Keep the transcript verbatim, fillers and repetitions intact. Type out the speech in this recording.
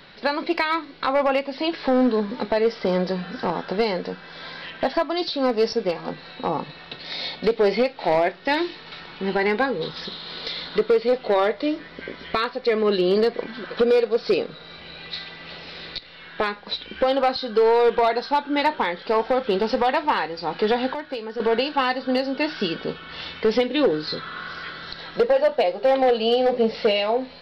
Pra não ficar a borboleta sem fundo aparecendo. Ó, tá vendo? Vai ficar bonitinho o avesso dela, ó. Depois recorta, agora é a bagunça. Depois recortem, passa a termolinda. Primeiro você põe no bastidor, borda só a primeira parte, que é o corpinho. Então você borda vários, ó, que eu já recortei, mas eu bordei vários no mesmo tecido, que eu sempre uso. Depois eu pego o termolim no pincel,